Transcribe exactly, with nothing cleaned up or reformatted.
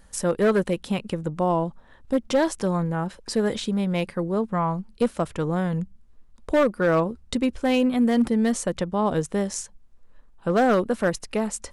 so ill that they can't give the ball, but just ill enough so that she may make her will wrong if left alone. Poor girl, to be playing and then to miss such a ball as this. Hello, the first guest.